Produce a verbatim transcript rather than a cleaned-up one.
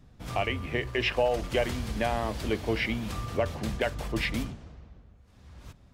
علیه اشغالگری، نسل کشی و کودک کشی